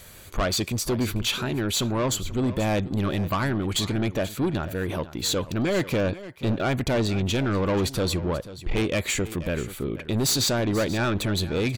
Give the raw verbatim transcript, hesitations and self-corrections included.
price. It can still be from China or somewhere else with really bad, you know, environment, which is going to make that food not very healthy. So in America, in advertising in general, it always tells you what? Pay extra for better food. In this society right now, in terms of eggs,